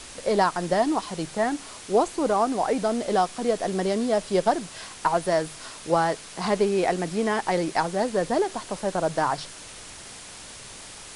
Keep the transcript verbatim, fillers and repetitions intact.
إلى عندان وحريتان وصوران وأيضا إلى قرية المريمية في غرب أعزاز، وهذه المدينة أي أعزاز لا زالت تحت سيطرة داعش.